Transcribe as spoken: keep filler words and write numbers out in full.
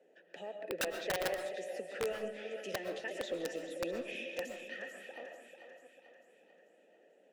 Pop über Jazz bis zu Chören, die dann klassische Musik singen, das passt